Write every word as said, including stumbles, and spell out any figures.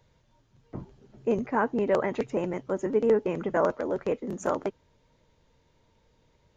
Incognito Entertainment was a video game developer located in Salt Lake City.